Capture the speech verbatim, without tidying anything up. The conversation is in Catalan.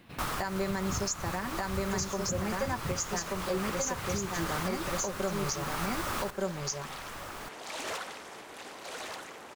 També manifestarà, també es comprometen a prestar el preceptiu jurament o promesa. o promesa.